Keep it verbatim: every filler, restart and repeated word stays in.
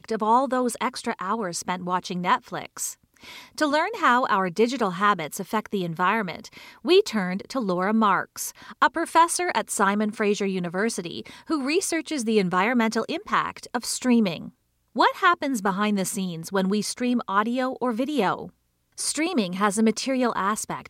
of all those extra hours spent watching Netflix. To learn how our digital habits affect the environment, we turned to Laura Marks, a professor at Simon Fraser University who researches the environmental impact of streaming. What happens behind the scenes when we stream audio or video? Streaming has a material aspect